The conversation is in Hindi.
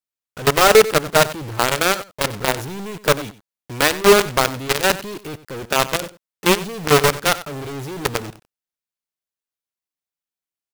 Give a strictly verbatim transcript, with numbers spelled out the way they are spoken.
अनिवार्य कविता की धारणा और ब्राजीली कवि मैनुअल बांदिएरा की एक कविता पर केजी ग्रोवर का अंग्रेजी निबंध।